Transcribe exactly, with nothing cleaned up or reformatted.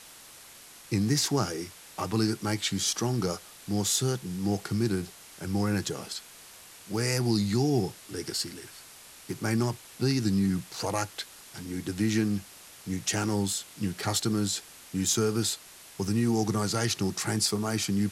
In this way, I believe it makes you stronger, more certain, more committed, and more energised. Where will your legacy live? It may not be the new product, a new division, new channels, new customers, new service, or the new organisational transformation you